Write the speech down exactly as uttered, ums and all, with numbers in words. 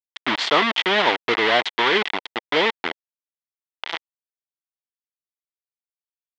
to some channel for their aspirations to flow through.